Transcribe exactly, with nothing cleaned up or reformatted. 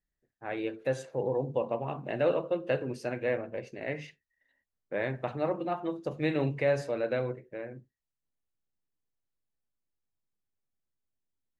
هيكتسحوا اوروبا طبعا، يعني دوري الابطال بتاعتهم السنه الجايه ما فيهاش نقاش. فاهم؟ فاحنا رب نعرف نخطف منهم كاس ولا دوري. فاهم؟